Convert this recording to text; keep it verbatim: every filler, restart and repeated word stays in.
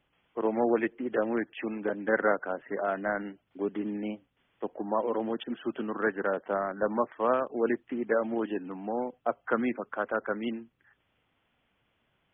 Oromoo walitti hidhamuu jechuun gandarraa kaasee aanaan godinni tokkummaa Oromoo cimsuutu nurra jiraata. Lammaffaa walitti hidhamuu jennu immoo akkamii fakkaataa kamiin